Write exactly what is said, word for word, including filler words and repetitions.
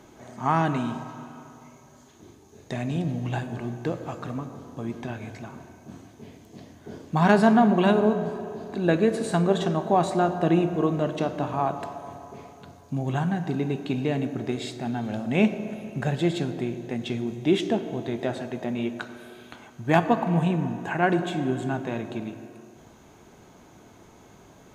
आणि त्यांनी मुघलाविरुद्ध आक्रमक पवित्रा घेतला. महाराजांना मुघलाविरुद्ध लगेच संघर्ष नको असला तरी पुरंदरच्या तहात मुघलांना दिलेले किल्ले आणि प्रदेश त्यांना मिळवणे गरजेचे होते. त्यांचे हे उद्दिष्ट होते. त्यासाठी त्यांनी एक व्यापक मोहीम, धडाडीची योजना तयार केली.